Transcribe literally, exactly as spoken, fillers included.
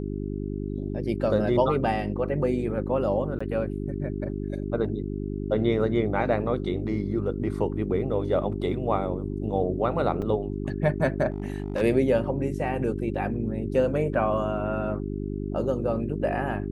Nó chỉ cần tự là có cái bàn, có trái bi và có lỗ thôi là chơi. tự nhiên tự nhiên tự nhiên nãy đang nói chuyện đi du lịch, đi phượt, đi biển rồi, giờ ông chỉ ngoài ngồi quán máy lạnh luôn. Tại vì bây giờ không đi xa được thì tạm chơi mấy trò ở gần gần chút đã.